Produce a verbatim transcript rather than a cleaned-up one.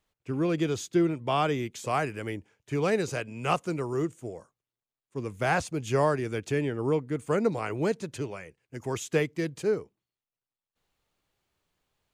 to really get a student body excited. I mean, Tulane has had nothing to root for for the vast majority of their tenure, and a real good friend of mine went to Tulane. And, of course, Stake did too.